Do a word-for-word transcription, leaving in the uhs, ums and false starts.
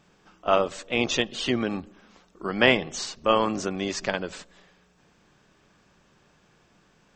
of ancient human remains, bones and these kind of